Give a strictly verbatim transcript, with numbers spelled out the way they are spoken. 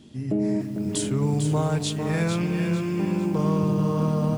Too much in love.